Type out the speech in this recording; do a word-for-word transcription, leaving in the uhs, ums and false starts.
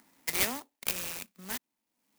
creó eh, más